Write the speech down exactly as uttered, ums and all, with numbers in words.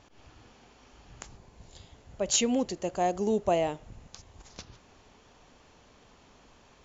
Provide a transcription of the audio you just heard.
почему ты такая глупая